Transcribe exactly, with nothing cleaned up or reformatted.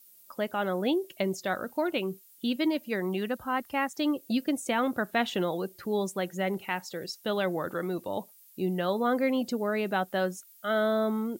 Click on a link and start recording. Even if you're new to podcasting, you can sound professional with tools like Zencastr's filler word removal. You no longer need to worry about those, um,